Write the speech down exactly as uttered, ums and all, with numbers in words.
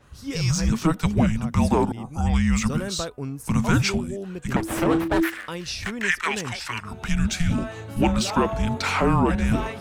easy, effective way to build out an early user base, but eventually it got threatened. A P Dub's co-founder Peter Thiel wanted to scrap the entire idea